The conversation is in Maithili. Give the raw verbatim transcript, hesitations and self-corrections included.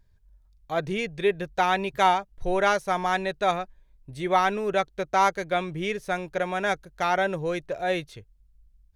अधिदृढ़तानिका फोड़ा सामान्यतः जीवाणुरक्तताक गम्भीर सङ्क्रमणक कारण होइत अछि।